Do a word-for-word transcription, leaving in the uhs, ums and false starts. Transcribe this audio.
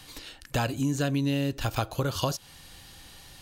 در این زمینه تفکر خاص